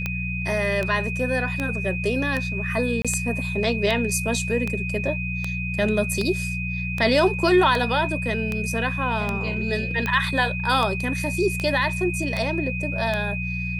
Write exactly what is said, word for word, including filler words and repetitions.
آه بعد كده رحنا اتغدينا في محل لسه فاتح هناك بيعمل سماش برجر كده، كان لطيف. فاليوم كله على بعضه كان بصراحة كان من جميل. من أحلى. اه كان خفيف كده، عارفة انت الأيام اللي بتبقى